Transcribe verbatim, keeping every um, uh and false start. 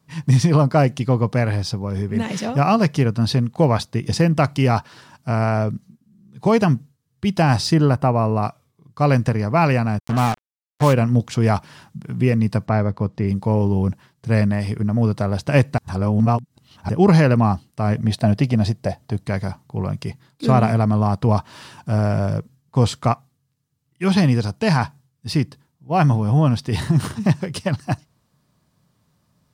niin silloin kaikki koko perheessä voi hyvin. Ja allekirjoitan sen kovasti ja sen takia ää, koitan pitää sillä tavalla kalenteria väljänä, että mä hoidan muksuja, vien niitä päiväkotiin, kouluun, treeneihin ynnä muuta tällaista, että haluan urheilemaan tai mistä nyt ikinä sitten tykkääkö kulloinkin saada mm. elämänlaatua, öö, koska jos ei niitä saa tehdä, niin sit vaimo voi huonosti.